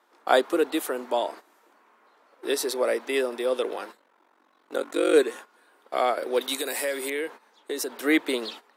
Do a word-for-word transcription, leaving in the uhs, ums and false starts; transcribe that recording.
I put a different ball. This is what I did on the other one. Not good. Uh, what you're gonna have here is a dripping